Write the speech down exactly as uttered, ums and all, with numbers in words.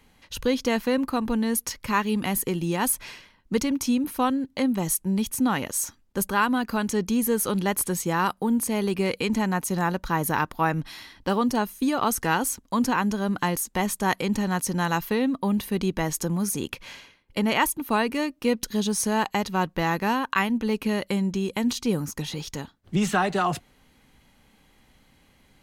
Spricht der Filmkomponist Karim S. Elias mit dem Team von Im Westen nichts Neues. Das Drama konnte dieses und letztes Jahr unzählige internationale Preise abräumen, darunter vier Oscars, unter anderem als bester internationaler Film und für die beste Musik. In der ersten Folge gibt Regisseur Edward Berger Einblicke in die Entstehungsgeschichte. Wie seid ihr auf